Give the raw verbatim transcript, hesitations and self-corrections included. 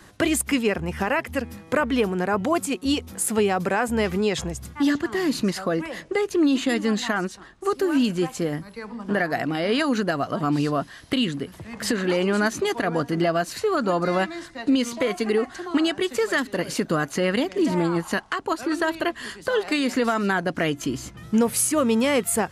прескверный характер, проблемы на работе и своеобразная внешность. Я пытаюсь, мисс Хольт. Дайте мне еще один шанс. Вот увидите. Дорогая моя, я уже давала вам его трижды. К сожалению, у нас нет работы для вас. Всего доброго. Мисс Петтигрю, мне прийти завтра? Ситуация вряд ли изменится. А послезавтра? Только если вам надо пройтись. Но все меняется